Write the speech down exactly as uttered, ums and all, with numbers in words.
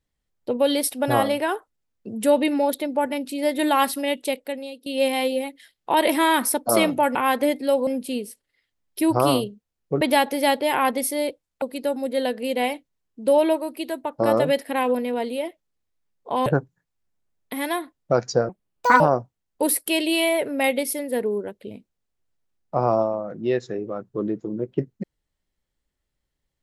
तो वो लिस्ट बना हाँ। लेगा, जो भी मोस्ट इम्पोर्टेंट चीज है जो लास्ट मिनट चेक करनी है कि ये है ये है। और हाँ, सबसे हाँ। इम्पोर्टेंट आधे लोगों की चीज, क्योंकि हाँ। पे जाते जाते आधे से लोगों की तो मुझे लग ही रहा है, दो लोगों की तो पक्का हाँ। तबीयत खराब होने वाली है। और है ना, अच्छा। तो हाँ। उसके लिए मेडिसिन जरूर रख लें। हाँ, ये सही बात बोली तुमने कि